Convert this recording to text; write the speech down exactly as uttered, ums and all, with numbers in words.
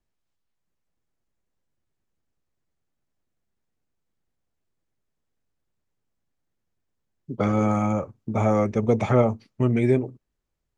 ده ده ده بجد حاجة مهمة جدا.